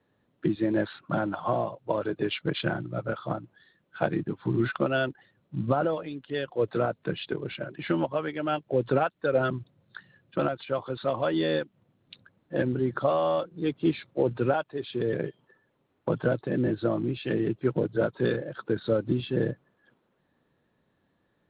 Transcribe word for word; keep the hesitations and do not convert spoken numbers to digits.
بیزینسمن‌ها واردش بشن و بخوان خرید و فروش کنن، ولو اینکه قدرت داشته باشن. ایشون میخواد بگه من قدرت دارم، چون از شاخصه‌های امریکا یکیش قدرتشه، قدرت نظامیشه، یکی قدرت اقتصادیشه.